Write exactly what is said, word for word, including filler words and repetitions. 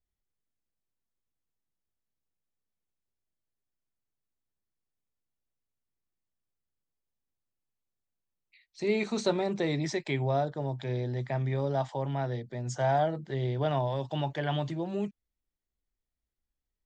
Sí, justamente, y dice que igual como que le cambió la forma de pensar, de, bueno, como que la motivó mucho